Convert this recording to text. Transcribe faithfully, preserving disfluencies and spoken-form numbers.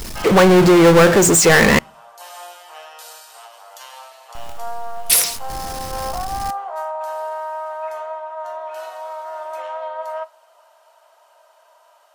when you do your work as a C R N A.